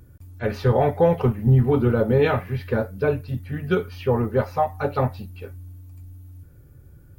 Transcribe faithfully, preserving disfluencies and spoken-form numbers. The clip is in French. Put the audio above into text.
Elle se rencontre du niveau de la mer jusqu'à d'altitude sur le versant atlantique.